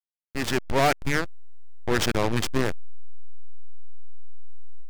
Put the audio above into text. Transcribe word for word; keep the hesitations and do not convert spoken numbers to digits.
Is it brought here, or is it always there?